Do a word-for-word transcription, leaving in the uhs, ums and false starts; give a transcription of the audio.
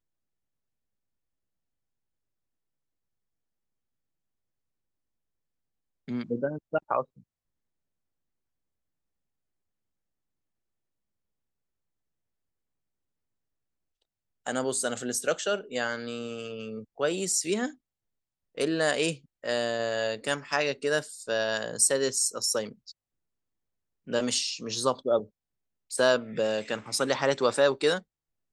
مم. ده صح اصلا. انا بص، انا في الاستراكشر يعني كويس فيها، الا ايه آه كام حاجه كده في آه سادس assignment. ده مش مش ظابط قوي، بسبب آه كان حصل لي حاله وفاه وكده،